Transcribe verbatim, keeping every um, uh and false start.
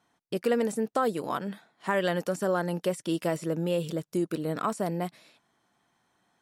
Ja kyllä minä sen tajuan. Harryllä nyt on sellainen keski-ikäisille miehille tyypillinen asenne,